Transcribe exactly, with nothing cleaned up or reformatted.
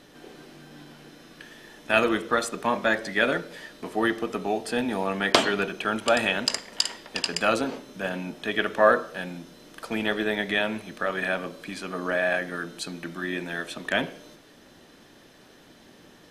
Now that we've pressed the pump back together, before you put the bolts in, you'll want to make sure that it turns by hand. If it doesn't, then take it apart and clean everything again. You probably have a piece of a rag or some debris in there of some kind.